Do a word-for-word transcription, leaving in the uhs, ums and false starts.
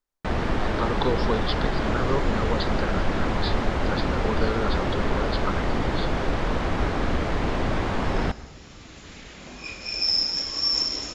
El barco fue inspeccionado en aguas internacionales, tras el acuerdo de las autoridades marroquíes.